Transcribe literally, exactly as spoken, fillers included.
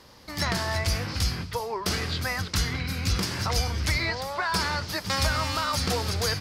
Nice for a rich man's greed. I wouldn't be surprised if I found my woman with